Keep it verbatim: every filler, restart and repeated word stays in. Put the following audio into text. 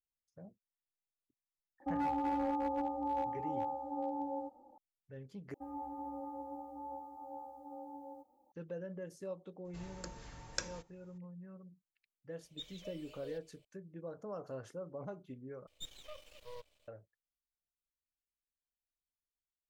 Gri. Benimki gri. İşte beden dersi yaptık, oynuyorum. Şey yapıyorum, oynuyorum. Ders bitti, işte yukarıya çıktık. Bir baktım arkadaşlar bana gülüyor.